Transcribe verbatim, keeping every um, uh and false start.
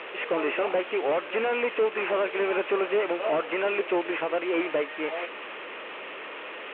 Condition. বাইকটি originally চৌত্রিশ হাজার কিলোমিটার চলেছে এবং অরিজিনালি চৌত্রিশ হাজারই এই বাইকটি